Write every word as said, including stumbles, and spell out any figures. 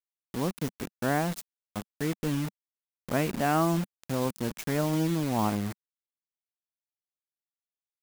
Look at the grass creeping right down till it's a trail in the water.